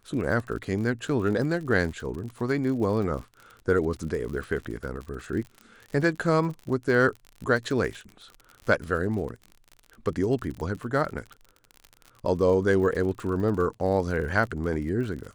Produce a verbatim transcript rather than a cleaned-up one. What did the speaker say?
Soon after came their children and their grandchildren, for they knew well enough that it was the day of their fiftieth anniversary, and had come with their gratulations that very morning. But the old people had forgotten it, although they were able to remember all that had happened many years ago.